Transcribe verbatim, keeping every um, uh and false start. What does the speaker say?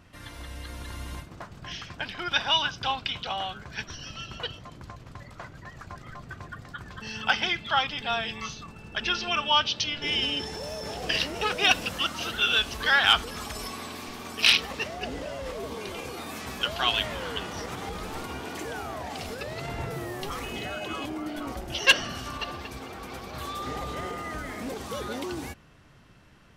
And who the hell is Donkey Dog? I hate Friday nights. I just want to watch T V. We have to listen to this crap. They're probably Mormons.